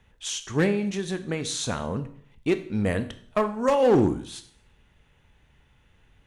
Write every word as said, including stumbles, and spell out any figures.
Strange as it may sound, it meant a rose.